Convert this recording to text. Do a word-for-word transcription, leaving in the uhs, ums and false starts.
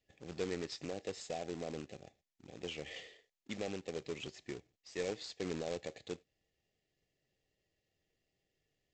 в доме мецената Савы Мамонтова. Надо же. И Мамонтова тоже зацепил. Серов вспоминала, как тот